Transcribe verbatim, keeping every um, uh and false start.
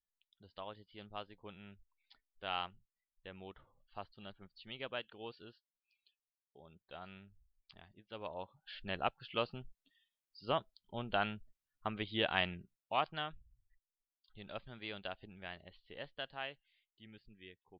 Das dauert jetzt hier ein paar Sekunden, da der Mode fast hundertfünfzig Megabyte groß ist. Und dann ja, ist aber auch schnell abgeschlossen. So, und dann haben wir hier einen Ordner, den öffnen wir und da finden wir eine S C S-Datei. Die müssen wir kopieren.